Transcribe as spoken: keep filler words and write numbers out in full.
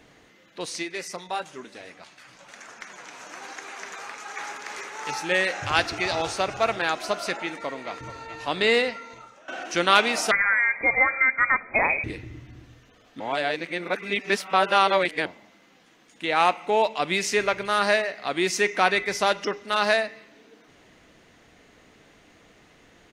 तो सीधे संवाद जुड़ जाएगा। इसलिए आज के अवसर पर मैं आप सबसे अपील करूंगा, हमें चुनावी कि आपको अभी से लगना है, अभी से कार्य के साथ जुटना है।